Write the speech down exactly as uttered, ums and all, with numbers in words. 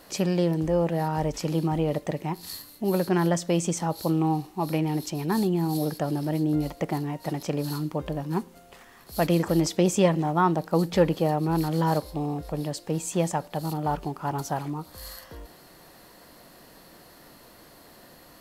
Chilli வந்து ஒரு ஆறு சில்லி மாதிரி எடுத்துருக்கேன். உங்களுக்கு நல்லா ஸ்பைசி சாப்பிட்ணும் அப்படின்னு நினச்சிங்கன்னா நீங்கள் உங்களுக்கு தகுந்த மாதிரி நீங்கள் எடுத்துக்கோங்க, எத்தனை சில்லி வேணாலும் போட்டுக்கோங்க. பட் இது கொஞ்சம் ஸ்பைஸியாக இருந்தால் தான் அந்த கவுச்சு அடிக்காமல் நல்லாயிருக்கும். கொஞ்சம் ஸ்பைஸியாக சாப்பிட்டா தான் நல்லாயிருக்கும் காரம் சாரமாக.